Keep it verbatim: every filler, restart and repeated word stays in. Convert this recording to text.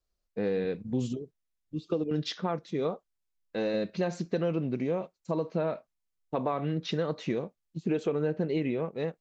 E, buzu buz kalıbını çıkartıyor. E, plastikten arındırıyor. Salata tabağının içine atıyor. Bir süre sonra zaten eriyor ve